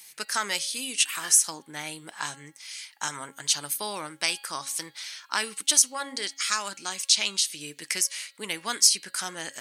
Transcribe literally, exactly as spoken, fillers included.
become a huge household name um, um, on, on Channel four, on Bake Off. And I just wondered how had life changed for you? Because, you know, once you become a,